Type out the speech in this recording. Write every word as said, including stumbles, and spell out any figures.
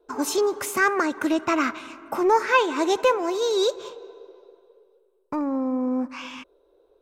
干し肉さんまいくれたら、この牌あげてもいい？うーん、